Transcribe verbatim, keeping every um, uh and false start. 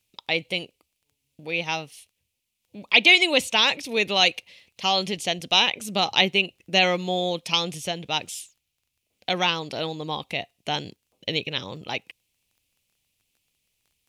I think we have... I don't think we're stacked with, like, talented centre-backs, but I think there are more talented centre-backs around and on the market than Inigo now. Like,